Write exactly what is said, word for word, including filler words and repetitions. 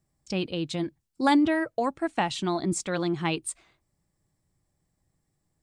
Estate agent, lender, or professional in Sterling Heights.